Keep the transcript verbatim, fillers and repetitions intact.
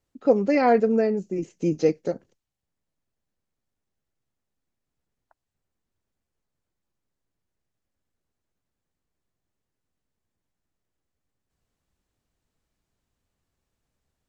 Bu konuda yardımlarınızı isteyecektim.